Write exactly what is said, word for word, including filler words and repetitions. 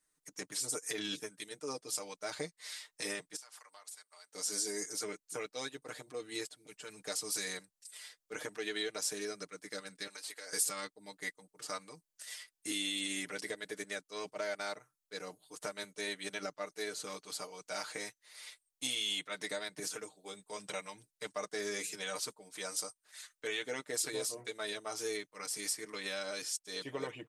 que te empiezas, el sentimiento de autosabotaje eh, empieza a formarse, ¿no? Entonces, eh, sobre, sobre todo yo, por ejemplo, vi esto mucho en casos de, por ejemplo, yo vi una serie donde prácticamente una chica estaba como que concursando y prácticamente tenía todo para ganar, pero justamente viene la parte de su autosabotaje y prácticamente eso lo jugó en contra, ¿no? En parte de generar su confianza. Pero yo creo que eso ya es un Claro. tema ya más de, por así decirlo, ya este, poder, Psicológico.